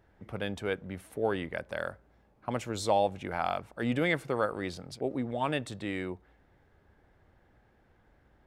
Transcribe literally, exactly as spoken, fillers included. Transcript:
put into it before you get there? How much resolve do you have? Are you doing it for the right reasons? What we wanted to do